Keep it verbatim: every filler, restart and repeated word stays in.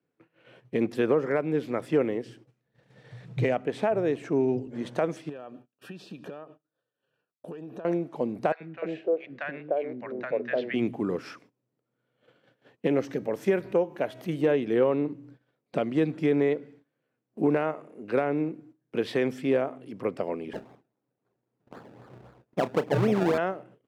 entre dos grandes naciones que, a pesar de su distancia física, cuentan con tantos y tan importantes vínculos, en los que, por cierto, Castilla y León también tiene una gran presencia y protagonismo. La toponimia